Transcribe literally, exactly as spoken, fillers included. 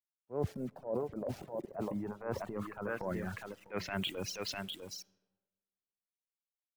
Wilson taught philosophy at the University of California, Los Angeles, Los Angeles.